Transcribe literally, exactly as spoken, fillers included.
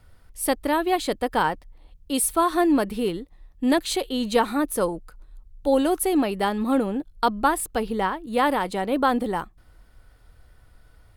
सतराव्या शतकात इस्फहानमधील नक्श इ जहाँ चौक पोलोचे मैदान म्हणून अब्बास पहिला या राजाने बांधला.